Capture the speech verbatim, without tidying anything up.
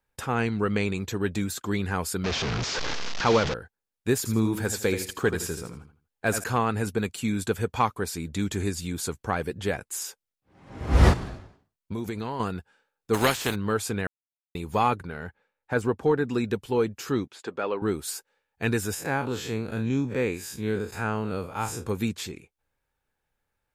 time remaining to reduce greenhouse emissions. However, this move has faced criticism, as Khan has been accused of hypocrisy due to his use of private jets. Moving on, the Russian mercenary Wagner has reportedly deployed troops to Belarus and is establishing a new base near the town of Osipovichi.